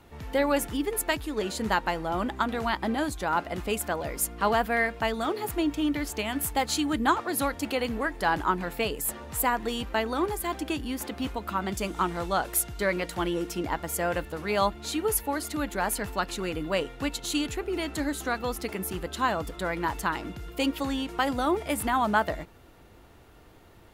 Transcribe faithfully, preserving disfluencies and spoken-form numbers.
There was even speculation that Bailón underwent a nose job and face fillers. However, Bailón has maintained her stance that she would not resort to getting work done on her face. Sadly, Bailón has had to get used to people commenting on her looks. During a twenty eighteen episode of The Real, she was forced to address her fluctuating weight, which she attributed to her struggles to conceive a child during that time. Thankfully, Bailón is now a mother.